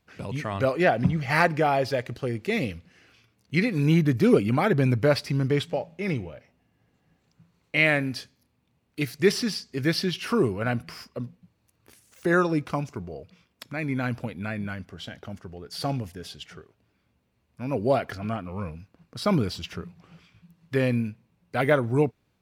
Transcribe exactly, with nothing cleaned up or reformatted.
Beltran. You, Bel- yeah, I mean, you had guys that could play the game. You didn't need to do it. You might have been the best team in baseball anyway. And if this is if this is true, and I'm, I'm fairly comfortable, ninety-nine point nine nine percent comfortable that some of this is true. I don't know what, because I'm not in the room, but some of this is true. Then I got a real